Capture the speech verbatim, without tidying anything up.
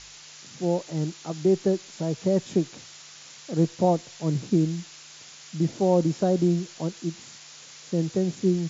for an updated psychiatric report on him before deciding on its sentencing